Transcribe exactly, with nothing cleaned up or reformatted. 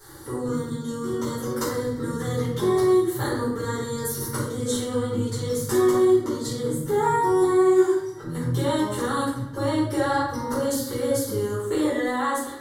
The one I knew I never could, know that I can't find nobody else as good as you. I need you to stay, need you to stay. I get drunk, wake up and wish this still realize